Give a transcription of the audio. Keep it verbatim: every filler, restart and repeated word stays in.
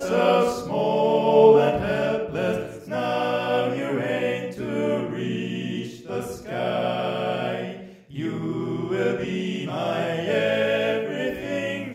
So small and helpless, now you aim to reach the sky. You will be my